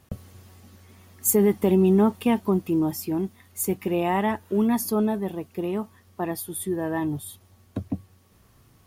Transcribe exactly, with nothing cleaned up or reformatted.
Se determinó que a continuación se creara una zona de recreo para sus ciudadanos.